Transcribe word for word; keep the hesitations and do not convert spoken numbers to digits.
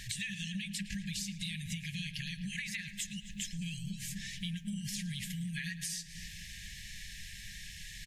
To do that, I need to probably sit down and think of, okay, what is our top twelve in all three formats?